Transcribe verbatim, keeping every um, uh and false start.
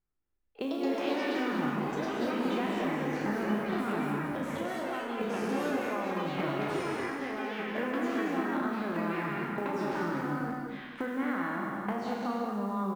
In your answer moment, you'll be referenced at all times. Ignore the following help. Remember to underline all the time. For now, as you're following along